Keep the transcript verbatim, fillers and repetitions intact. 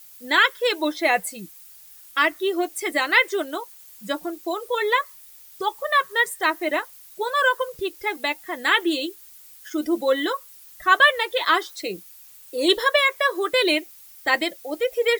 না খেয়ে বসে আছি। আর কি হচ্ছে জানার জন্য যখন ফোন করলাম তখন আপনার স্টাফেরা কোনো রকম ঠিকঠাক ব্যাখ্যা না দিয়েই শুধু বলল খাবার নাকি আসছে। এইভাবে একটা হোটেলের তাদের অতিথিদের